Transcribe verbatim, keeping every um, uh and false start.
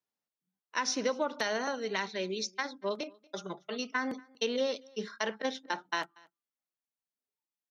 Ha sido portada de las revistas Vogue, Cosmopolitan, Elle y Harper's Bazaar.